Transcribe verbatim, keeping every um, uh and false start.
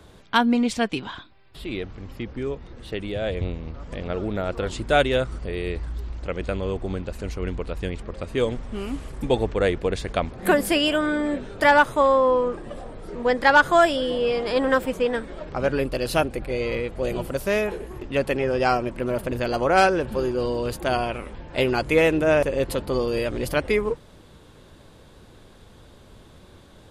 administrativa. Sí, en principio sería en, en alguna transitaria, eh, tramitando documentación sobre importación y exportación, ¿Mm? un poco por ahí, por ese campo. Conseguir un trabajo, buen trabajo y en, en una oficina. A ver lo interesante que pueden ofrecer. Yo he tenido ya mi primera experiencia laboral, he podido estar en una tienda, he hecho todo de administrativo.